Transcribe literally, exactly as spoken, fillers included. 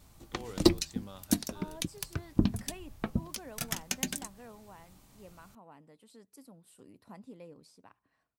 多人游戏吗？还是？呃，其实可以多个人玩，但是两个人玩也蛮好玩的，就是这种属于团体类游戏吧。